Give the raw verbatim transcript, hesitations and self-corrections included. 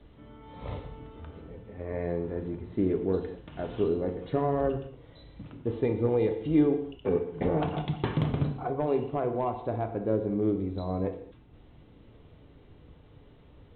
And as you can see, it works absolutely like a charm. This thing's only a few. I've only probably watched a half a dozen movies on it.